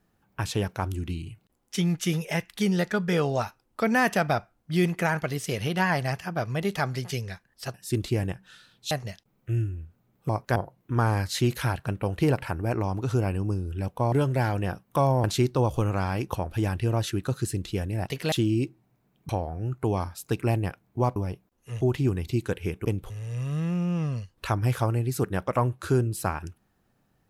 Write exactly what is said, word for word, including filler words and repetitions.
อาชญากรรมอยู่ดีจริงๆแอดกินและก็เบลอ่ะก็น่าจะแบบยืนกรานปฏิเสธให้ได้นะถ้าแบบไม่ได้ทำจริงๆอ่ะซินเทียเนี่ยแชทเนี่ยอืมก็มาชี้ขาดกันตรงที่หลักฐานแวดล้อมก็คือลายนิ้วมือแล้วก็เรื่องราวเนี่ยก็ชี้ตัวคนร้ายของพยานที่รอดชีวิตก็คือซินเทียนี่แหละชี้ของตัวสติ๊กแลนด์เนี่ยว่าด้วยผู้ที่อยู่ในที่เกิดเหตุเป็นทำให้เขาในที่สุดเนี่ยก็ต้องขึ้นศาล